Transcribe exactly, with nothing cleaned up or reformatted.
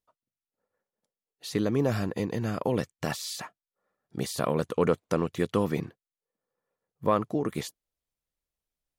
Sillä minähän en enää ole tässä, missä olet odottanut jo tovin, vaan kurkist